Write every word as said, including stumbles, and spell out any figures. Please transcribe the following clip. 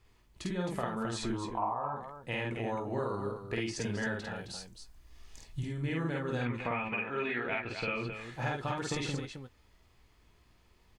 two young farmers who are and or were based in the Maritimes. You may remember them from an earlier episode. I had a conversation with